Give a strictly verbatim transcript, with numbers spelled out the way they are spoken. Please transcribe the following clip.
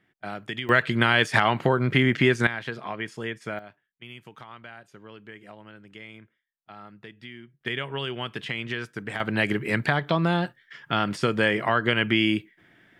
Uh, they do recognize how important PvP is in Ashes. Obviously, it's a meaningful combat. It's a really big element in the game. Um, they do. They don't really want the changes to have a negative impact on that. Um, so they are going to be